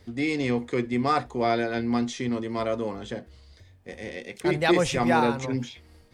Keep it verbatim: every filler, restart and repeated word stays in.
Dini o che Di Marco al, al mancino di Maradona, cioè e, e qui, qui stiamo raggiungendo